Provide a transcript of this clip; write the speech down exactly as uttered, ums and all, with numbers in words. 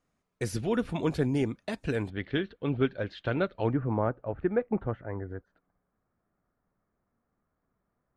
Es wurde vom Unternehmen Apple entwickelt und wird als Standard-Audioformat auf dem Macintosh eingesetzt.